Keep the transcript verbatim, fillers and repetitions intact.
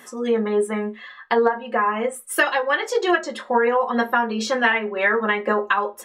Absolutely amazing. I love you guys. So I wanted to do a tutorial on the foundation that I wear when I go out